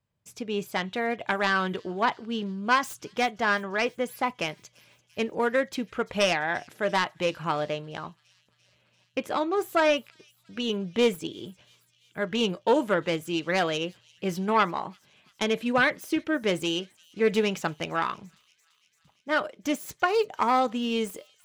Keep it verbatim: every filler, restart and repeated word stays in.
to be centered around what we must get done right this second in order to prepare for that big holiday meal. It's almost like being busy, or being over busy really, is normal. And if you aren't super busy, you're doing something wrong. Now, despite all these